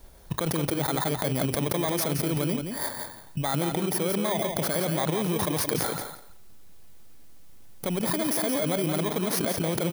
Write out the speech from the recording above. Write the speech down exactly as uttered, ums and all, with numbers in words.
فكرت منتجه على حاجه ثانيه يعني. طب بطلع مثلا صدر بانيه بعمله كله شاورما واحطه في علب مع الرز وخلاص كده. طب ما دي حاجه مش حلوه يا مريم، انا باكل نفس الاكل اهو